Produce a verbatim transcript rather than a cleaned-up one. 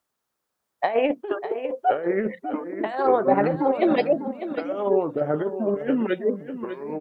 أيوه، أيوه. أيوه، آه، ده حاجات مهمة جدًا. آه، ده حاجات مهمة جدًا.